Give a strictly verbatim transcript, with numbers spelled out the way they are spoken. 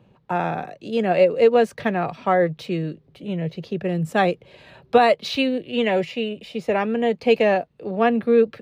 uh, you know, it, it was kind of hard to, you know, to keep it in sight. But she, you know, she, she said, I'm going to take a one group